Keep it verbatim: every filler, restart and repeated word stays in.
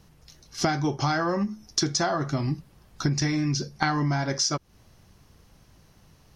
Fagopyrum tataricum contains aromatic substances.